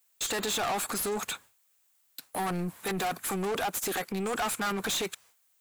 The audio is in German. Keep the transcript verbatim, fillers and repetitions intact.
städtische aufgesucht und bin dort vom Notarzt direkt in die Notaufnahme geschickt